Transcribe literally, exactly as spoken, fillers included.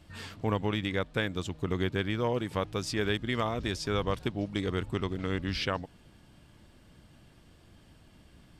una politica attenta su quello che è i territori, fatta sia dai privati e sia da parte pubblica per quello che noi riusciamo